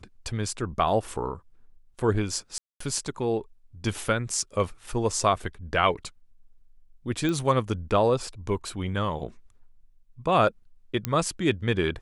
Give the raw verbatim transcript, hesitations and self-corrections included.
to Mister Balfour for his sophistical defense of philosophic doubt, which is one of the dullest books we know. But it must be admitted